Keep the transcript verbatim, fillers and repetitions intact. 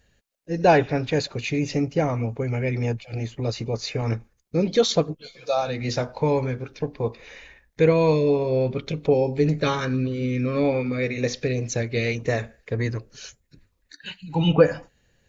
E dai Francesco, ci risentiamo, poi magari mi aggiorni sulla situazione. Non ti ho saputo aiutare chissà come, purtroppo, però purtroppo ho venti anni, non ho magari l'esperienza che hai te, capito? Comunque.